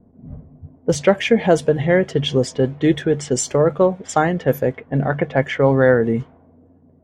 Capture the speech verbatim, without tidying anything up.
The structure has been heritage listed due to its historical, scientific and architectural rarity.